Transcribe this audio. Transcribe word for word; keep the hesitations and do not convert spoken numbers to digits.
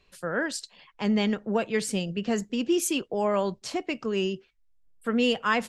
first, and then what you're seeing, because B P C oral typically, for me, I